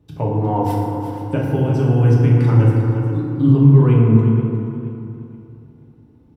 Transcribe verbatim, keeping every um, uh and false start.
problem of their forwards have always been kind of lumbering